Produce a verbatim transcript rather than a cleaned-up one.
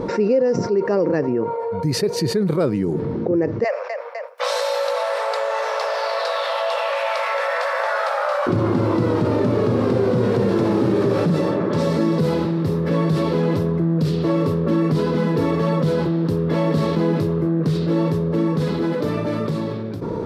Figueres Lical Ràdio. disset sis-cents Ràdio. Connectem.